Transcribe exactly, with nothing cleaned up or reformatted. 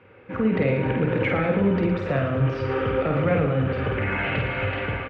Date with the tribal deep sounds of redolent.